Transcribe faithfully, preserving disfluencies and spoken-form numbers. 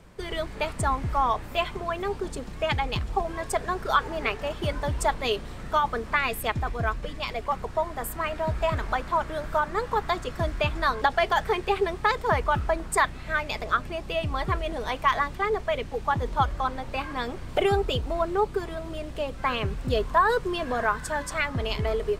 คือเรื่องแต่จองกอบแต่มวยนั่งคือจุดแต่ได้เนี่ยพมนะจัดนั่งคืออดมีไหนแกเฮียนเตยจัดเลยก็บนใต้เสียบตะบรักปีเนี่ยในกอดกระโปงแต่สมัยเราแต่หนังใบทอดเรื่องก่อนนั่งกอดเตยจะเคยแต่หนังแต่ไปกอดเคยแต่หนังใต้เถยกอดเป็นจัดให้เนี่ยแต่งอัคเนเตียเมื่อทำเมียนถึงไอกะลางคล้ายไปได้ปลูกกอดแต่ทอดก่อนในแต่หนังเรื่องติดบัวนุกคือเรื่องเมียนเกแตมใหญ่เติบเมียนบรักเช่าช่างมาเนี่ยในระเบียบ